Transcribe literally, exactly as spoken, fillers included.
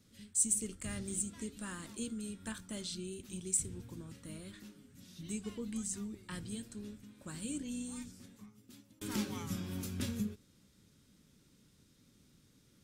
Si c'est le cas, n'hésitez pas à aimer, partager et laisser vos commentaires. Des gros bisous, à bientôt. Kwaheri!